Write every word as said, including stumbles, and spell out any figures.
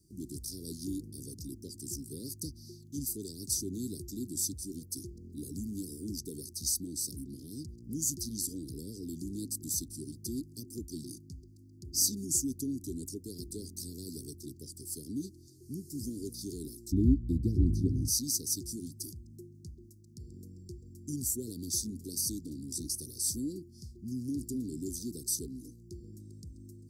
mais de travailler avec les portes ouvertes, il faudra actionner la clé de sécurité. La lumière rouge d'avertissement s'allumera. Nous utiliserons alors les lunettes de sécurité appropriées. Si nous souhaitons que notre opérateur travaille avec les portes fermées, nous pouvons retirer la clé et garantir ainsi sa sécurité. Une fois la machine placée dans nos installations, nous montons le levier d'actionnement.